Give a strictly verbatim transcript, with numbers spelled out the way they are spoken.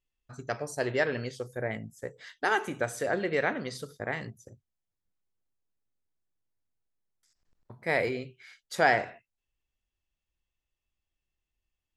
matita possa alleviare le mie sofferenze, la matita se- allevierà le mie sofferenze, ok? Cioè,